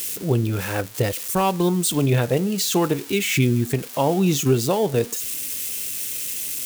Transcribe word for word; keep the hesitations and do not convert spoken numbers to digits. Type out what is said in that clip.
When you have debt problems, when you have any sort of issue, you can always resolve it